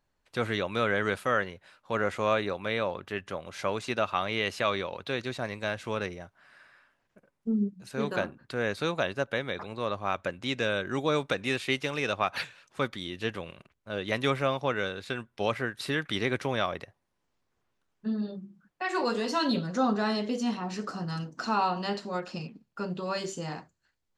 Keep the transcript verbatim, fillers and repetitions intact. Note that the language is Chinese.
就是有没有人 refer 你，或者说有没有这种熟悉的行业校友。对，就像您刚才说的一样。嗯，所以我感，是的。对，所以我感觉在北美工作的话，本地的如果有本地的实习经历的话，会比这种呃研究生或者甚至博士，其实比这个重要一点。嗯，但是我觉得像你们这种专业，毕竟还是可能靠 networking 更多一些。